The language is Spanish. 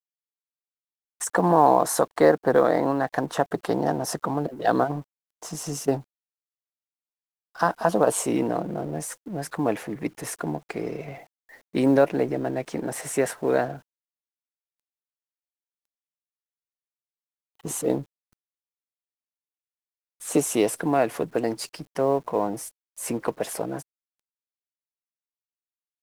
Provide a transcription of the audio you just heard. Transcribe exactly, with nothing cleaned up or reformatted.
Es como soccer, pero en una cancha pequeña, no sé cómo le llaman. Sí, sí, sí. Ah, algo así, no, no, no es, no es como el fulbito, es como que indoor le llaman aquí, no sé si has jugado. Sí, sí, sí, sí, es como el fútbol en chiquito con s- cinco personas.